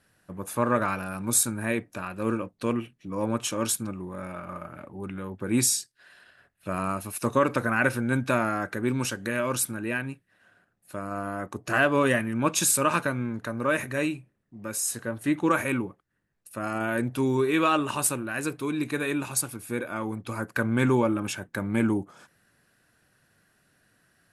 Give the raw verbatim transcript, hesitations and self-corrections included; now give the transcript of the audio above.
بتفرج على نص النهائي بتاع دوري الأبطال اللي هو ماتش أرسنال و... وال- وباريس. ف... فافتكرتك، أنا عارف إن أنت كبير مشجعي أرسنال يعني. فكنت حابب أهو- يعني الماتش الصراحة كان كان رايح جاي، بس كان فيه كورة حلوة. فانتوا ايه بقى اللي حصل؟ عايزك تقول لي كده ايه اللي حصل في الفرقة، وانتوا هتكملوا ولا مش هتكملوا؟